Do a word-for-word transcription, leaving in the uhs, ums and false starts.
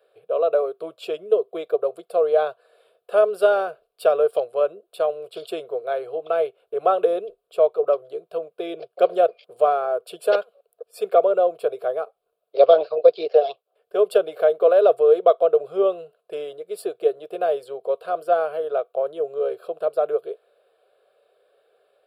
đó là đại hội tu chính nội quy cộng đồng Victoria, tham gia trả lời phỏng vấn trong chương trình của ngày hôm nay để mang đến cho cộng đồng những thông tin cập nhật và chính xác. Xin cảm ơn ông Trần Đình Khánh ạ. Dạ vâng, không có chi thưa anh. Thưa ông Trần Đình Khánh, có lẽ là với bà con đồng hương thì những cái sự kiện như thế này dù có tham gia hay là có nhiều người không tham gia được ấy,